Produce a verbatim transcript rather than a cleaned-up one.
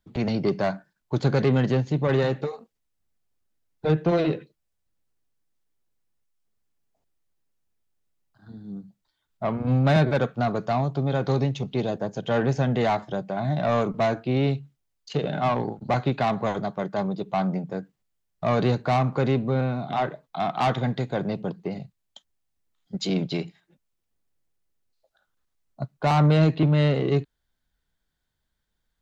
छुट्टी नहीं देता। कुछ अगर इमरजेंसी पड़ जाए तो तो, तो हम्म, अब मैं अगर अपना बताऊं तो मेरा दो दिन छुट्टी रहता है, सैटरडे संडे ऑफ रहता है, और बाकी छः आ, बाकी काम करना पड़ता है मुझे पाँच दिन तक। और यह काम करीब आठ आठ घंटे करने पड़ते हैं। जी जी। काम यह है कि मैं एक